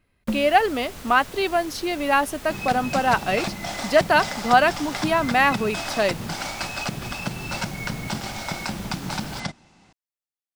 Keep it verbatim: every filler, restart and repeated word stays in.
केरलमे मातृवंशीय विरासतक परम्परा अछि जतय घरक मुखिया माय होइत छथि।